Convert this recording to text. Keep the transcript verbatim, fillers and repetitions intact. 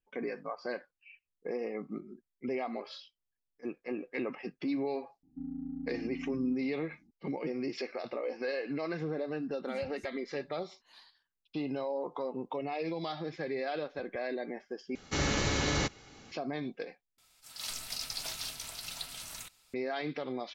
queriendo hacer. Eh, digamos, el, el, el objetivo es difundir, como bien dices, a través de, no necesariamente a través de camisetas, sino con, con algo más de seriedad acerca de la necesidad internacional